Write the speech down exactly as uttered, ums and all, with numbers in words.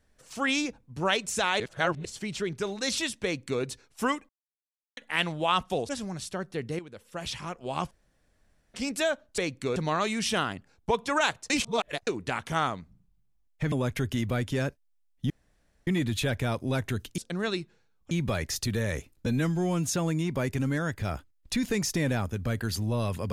Free Bright Side featuring delicious baked goods, fruit, and waffles. Doesn't want to start their day with a fresh hot waffle? Quinta Baked Goods. Tomorrow you shine. Book direct dot com. Have an electric e-bike yet? You, you need to check out Electric e- and really e-bikes today. The number one selling e-bike in America. Two things stand out that bikers love about